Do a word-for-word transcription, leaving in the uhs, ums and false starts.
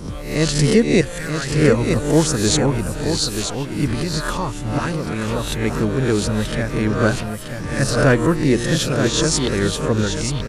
And if, if you feel the force of this organ, the force of this organ, you begin to cough violently enough to make the windows in the cafe wet, and to divert the attention of the chess players from their game.